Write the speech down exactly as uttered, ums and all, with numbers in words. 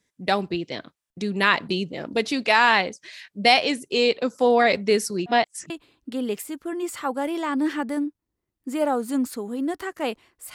don't be them. Do not be them. But you guys, that is it for this week. But गेलेक्सिफोरनि सावगारि लानो हादों, जेराव जों सौहैनो थाखाय